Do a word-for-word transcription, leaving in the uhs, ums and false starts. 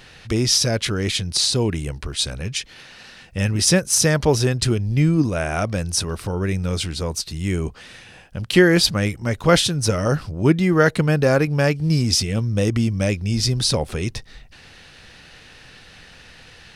base saturation sodium percentage. And we sent samples into a new lab, and so we're forwarding those results to you. I'm curious, my, my questions are, would you recommend adding magnesium, maybe magnesium sulfate?